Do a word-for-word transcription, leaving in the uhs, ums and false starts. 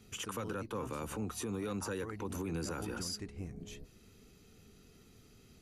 kwadratowa, funkcjonująca jak podwójny zawias.